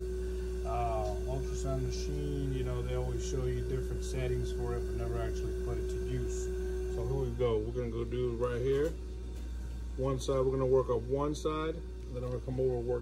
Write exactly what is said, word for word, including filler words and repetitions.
Uh, ultrasound machine, you know, they always show you different settings for it, but never actually put it to use. So here we go. We're gonna go do right here. One side, we're gonna work up one side, then I'm gonna come over and work